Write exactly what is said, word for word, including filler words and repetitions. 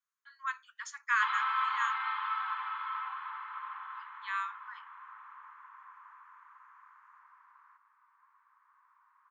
มันวันหยุดราชการนะบุรีรัมย์หยุดยาวด้วย